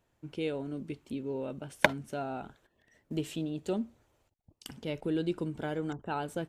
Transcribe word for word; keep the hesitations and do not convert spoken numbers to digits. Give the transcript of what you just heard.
Che ho un obiettivo abbastanza definito, che è quello di comprare una casa